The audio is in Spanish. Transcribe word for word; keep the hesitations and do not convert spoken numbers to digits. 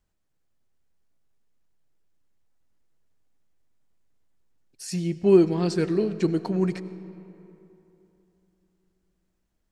Sí, podemos hacerlo. Yo me comunico.